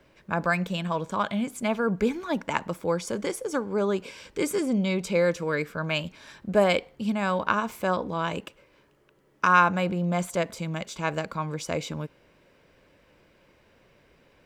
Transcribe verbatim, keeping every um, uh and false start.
My brain can't hold a thought, and it's never been like that before. So this is a really, this is a new territory for me. But, you know, I felt like I maybe messed up too much to have that conversation with